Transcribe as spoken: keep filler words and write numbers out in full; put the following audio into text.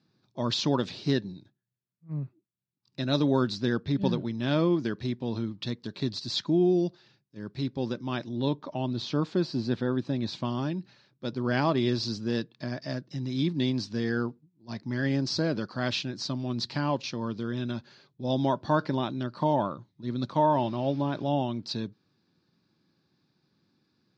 are sort of hidden. Mm. In other words, there are people yeah. that we know, there are people who take their kids to school, there are people that might look on the surface as if everything is fine, but the reality is is that at, at in the evenings they're, like Marianne said, they're crashing at someone's couch, or they're in a Walmart parking lot in their car, leaving the car on all night long to